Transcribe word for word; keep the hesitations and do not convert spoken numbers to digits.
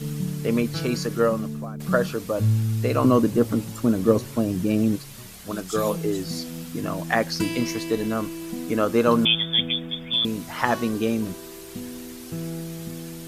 They may chase a girl and apply pressure, but they don't know the difference between a girl's playing games when a girl is, you know, actually interested in them. You know, they don't need having game